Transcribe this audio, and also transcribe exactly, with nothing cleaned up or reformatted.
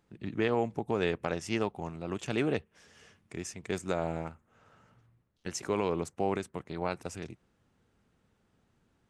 Y veo un poco de parecido con la lucha libre, que dicen que es la, el psicólogo de los pobres porque igual te hace